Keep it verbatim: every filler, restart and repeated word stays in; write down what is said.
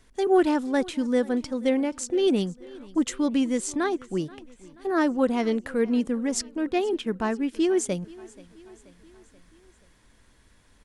They would have let you live until their next meeting, which will be this night week, and I would have incurred neither risk nor danger by refusing.